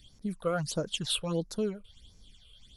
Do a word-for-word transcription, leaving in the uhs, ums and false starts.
You've grown such a swell too.